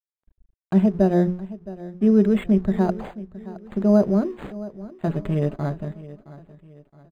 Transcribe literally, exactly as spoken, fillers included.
I had better. I had better. You would wish me, perhaps, to go at once? Hesitated Arthur.